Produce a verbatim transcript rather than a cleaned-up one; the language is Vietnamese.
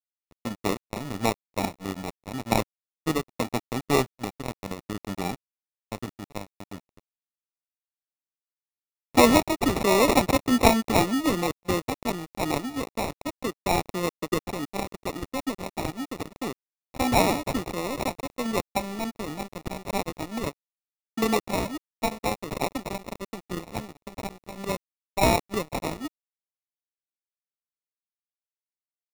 Hầu hết các thành phố bằng các trung tâm từ tháng mười một đều phát hành phản ánh hiệu quả khắc phục và phù hợp việc triển khai thực hiện nghị quyết một trăm hai mươi tám của Chính phủ. Trong đó, thành phố đạt các công nghiệp tăng năm phẩy năm phần trăm so với tháng mười, mười một tháng tăng ba phẩy sáu phần trăm so với cùng kỳ năm hai nghìn không trăm hai mươi và điểm tám.